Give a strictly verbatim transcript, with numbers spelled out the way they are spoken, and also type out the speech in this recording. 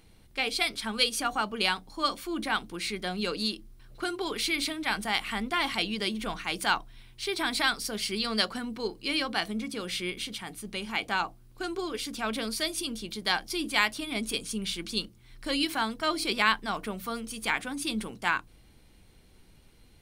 改善肠胃消化不良或腹胀不适等有益。昆布是生长在寒带海域的一种海藻，市场上所食用的昆布约有百分之九十是产自北海道。昆布是调整酸性体质的最佳天然碱性食品，可预防高血压、脑中风及甲状腺肿大。